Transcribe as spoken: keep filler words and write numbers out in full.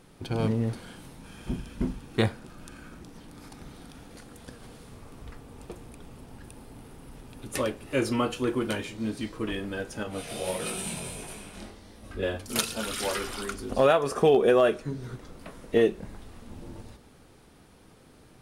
Ja. ja. It's like as much liquid nitrogen as you put in, that's how much water. Yeah. That's how much water freezes. Oh, that was cool. It like, it.